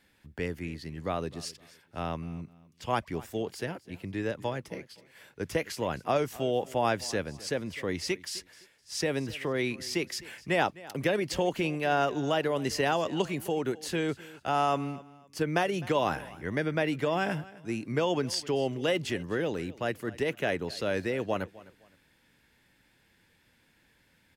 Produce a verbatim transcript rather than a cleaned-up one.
bevies and you'd rather just um, type your thoughts out, you can do that via text. The text line, oh four five seven, seven three six, seven three six. Now, I'm going to be talking uh, later on this hour, looking forward to it too, um, to Matty Geyer. You remember Matty Geyer? The Melbourne Storm legend, really. He played for a decade or so there, won a